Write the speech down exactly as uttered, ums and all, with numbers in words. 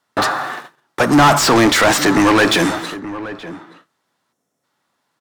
but not so interested in religion.